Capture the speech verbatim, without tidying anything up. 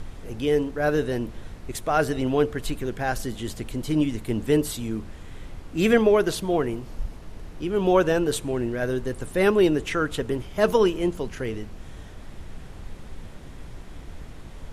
Again, rather than expositing one particular passage, is to continue to convince you, even more this morning, even more than this morning, rather, that the family and the church have been heavily infiltrated